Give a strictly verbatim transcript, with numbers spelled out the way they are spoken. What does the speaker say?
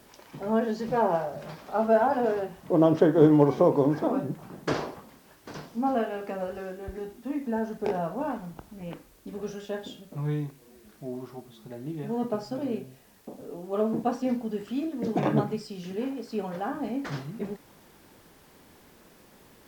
Moi, je sais pas. Ah ben, ah, le... On en fait un morceau comme ça. Ouais. Moi, le, le, le, le truc, là, je peux l'avoir, mais il faut que je cherche. Oui, ou je repasserai la nuit. Vous repasserez. Ou alors vous passez un coup de fil, vous vous demandez si je l'ai, si on l'a, hein, mm-hmm. et vous